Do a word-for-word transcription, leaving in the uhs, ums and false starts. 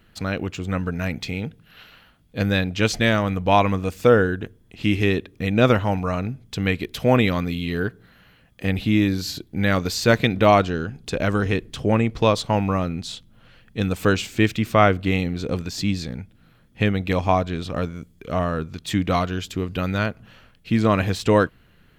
night, which was number nineteen. And then just now in the bottom of the third, he hit another home run to make it twenty on the year. And he is now the second Dodger to ever hit twenty-plus home runs in the first fifty-five games of the season. Him and Gil Hodges are the, are the two Dodgers to have done that. He's on a historic